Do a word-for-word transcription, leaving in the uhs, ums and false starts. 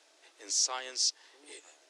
in science,